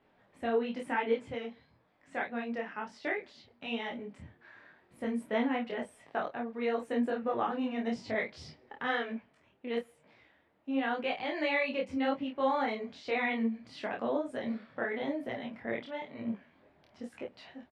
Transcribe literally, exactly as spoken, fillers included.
So we decided to start going to house church, and since then I've just felt a real sense of belonging in this church. Um, you just, you know, get in there, you get to know people and sharing struggles and burdens and encouragement, and just get to